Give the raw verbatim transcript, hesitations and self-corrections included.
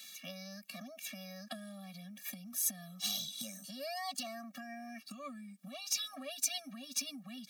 through, coming through. Oh, I don't think so. Hey, you. You, Jumper. Sorry. Waiting, waiting, waiting, waiting.